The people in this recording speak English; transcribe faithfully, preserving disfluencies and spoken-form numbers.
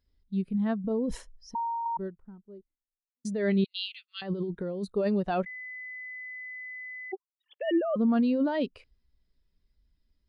You can have both, said Bird promptly. Is there any need of my little girls going without? Spend all the money you like.